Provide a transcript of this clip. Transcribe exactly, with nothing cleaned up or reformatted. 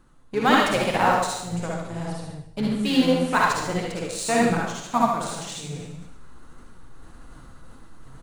You might take it out, interrupted her husband, in feeling flattered that it takes so much to conquer such a feeling.